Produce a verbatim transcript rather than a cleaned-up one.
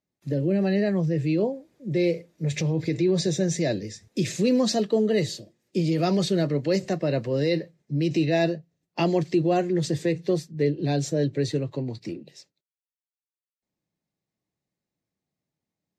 de alguna manera nos desvió de nuestros objetivos esenciales. Y fuimos al Congreso y llevamos una propuesta para poder mitigar, amortiguar los efectos del alza del precio de los combustibles.